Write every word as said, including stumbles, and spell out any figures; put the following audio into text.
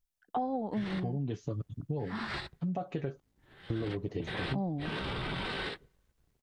어, 응, 그런 게 있어가지고 한 바퀴를 둘러보게 돼 응. 있거든. 어,